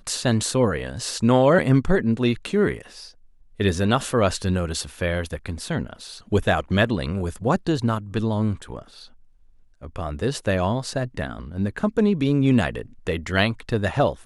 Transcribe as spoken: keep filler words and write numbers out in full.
censorious nor impertinently curious. It is enough for us to notice affairs that concern us, without meddling with what does not belong to us. Upon this they all sat down, and the company being united, they drank to the health